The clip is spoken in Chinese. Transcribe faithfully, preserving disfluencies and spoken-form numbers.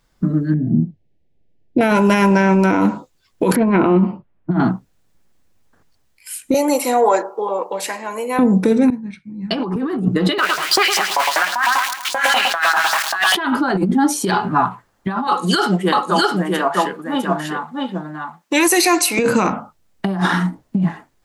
嗯嗯那那那那，我看看啊，嗯，因为那天我我我想想那天我被问了个什么呀？哎，我可以问你的这个上课铃声响了，然后一个同学一个同学教室不在教室，为什么呢？因为在上体育课。哎呀，哎呀。